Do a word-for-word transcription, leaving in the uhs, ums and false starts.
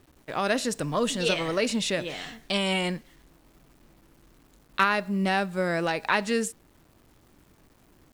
oh, that's just emotions yeah. of a relationship. Yeah. And I've never, like, I just,